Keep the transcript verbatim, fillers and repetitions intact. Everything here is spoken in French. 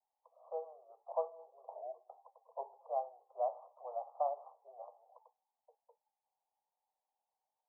Seul le premier du groupe obtient une place pour la phase finale.